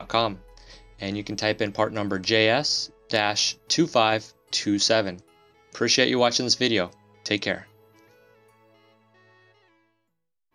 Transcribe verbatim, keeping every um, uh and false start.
dot com, and you can type in part number J S two five two seven. Appreciate you watching this video. Take care.